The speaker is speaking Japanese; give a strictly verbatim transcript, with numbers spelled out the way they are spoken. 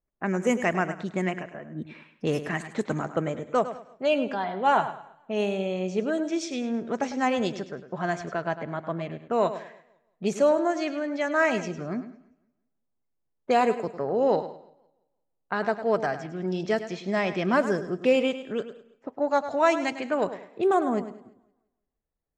あの前回まだ聞いてない方に、えー、関してちょっとまとめると、前回は、えー、自分自身、私なりにちょっとお話伺ってまとめると、理想の自分じゃない自分であることを、ああだこうだ自分にジャッジしないで、まず受け入れる。そこが怖いんだけど、今の